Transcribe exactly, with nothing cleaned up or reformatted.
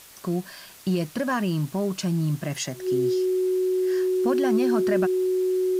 je trvalým poučením pre všetkých. Podľa neho treba